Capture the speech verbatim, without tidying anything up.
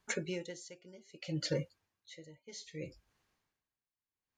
contributed significantly to the history